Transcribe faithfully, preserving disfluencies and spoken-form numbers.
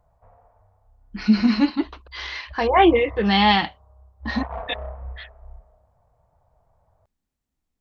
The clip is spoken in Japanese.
早いですね。